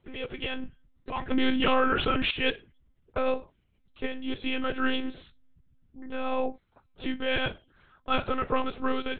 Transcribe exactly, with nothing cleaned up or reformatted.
hit me up again. Talking to a yard or some shit. Oh, can you see in my dreams? No. Too bad. Last time I promised Rose I'd